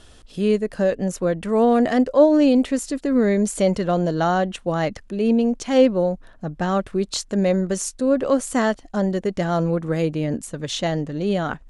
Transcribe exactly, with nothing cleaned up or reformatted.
Here the curtains were drawn, and all the interest of the room centred on the large white gleaming table about which the members stood or sat under the downward radiance of a chandelier.